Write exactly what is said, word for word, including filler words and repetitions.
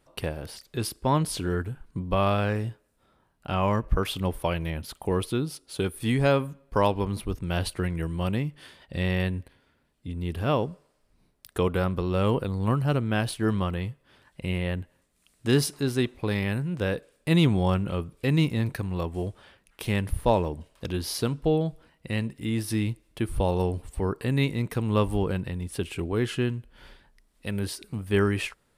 Podcast is sponsored by our personal finance courses. So if you have problems with mastering your money and you need help, go down below and learn how to master your money. And this is a plan that anyone of any income level can follow. It is simple and easy to follow for any income level in any situation, and it's very